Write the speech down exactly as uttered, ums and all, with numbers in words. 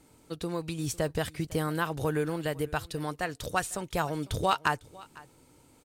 Automobiliste a percuté un arbre le long de la départementale trois cent quarante-trois à